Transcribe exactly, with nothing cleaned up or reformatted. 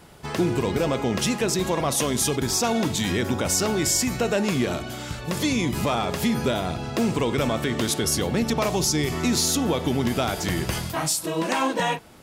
Um programa com dicas e informações sobre saúde, educação e cidadania. Viva a Vida! Um programa feito especialmente para você e sua comunidade. Pastoral da